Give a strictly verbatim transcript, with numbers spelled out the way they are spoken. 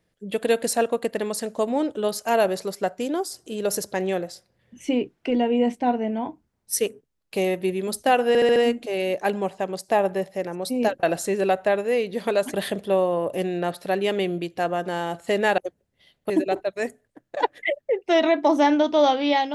Yo creo que es algo que tenemos en común los árabes, los latinos y los españoles. Sí, que la vida es tarde, ¿no? Sí, que vivimos tarde, que almorzamos tarde, cenamos tarde Sí, a las seis de la tarde y yo a las, por ejemplo, en Australia me invitaban a cenar a las seis de la tarde. estoy reposando todavía, ¿no?